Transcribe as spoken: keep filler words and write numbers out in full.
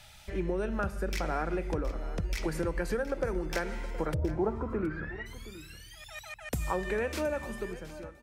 y Model Master para darle color, pues en ocasiones me preguntan por las pinturas que utilizo. Aunque dentro de la customización